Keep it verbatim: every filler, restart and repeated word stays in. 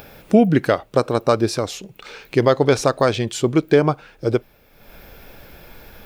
pública para tratar desse assunto. Quem vai conversar com a gente sobre o tema é o